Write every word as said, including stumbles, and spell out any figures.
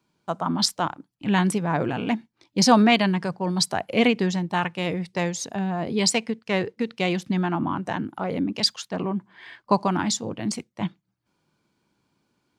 satamasta Länsiväylälle. Ja se on meidän näkökulmasta erityisen tärkeä yhteys ja se kytkee, kytkee just nimenomaan tämän aiemmin keskustelun kokonaisuuden sitten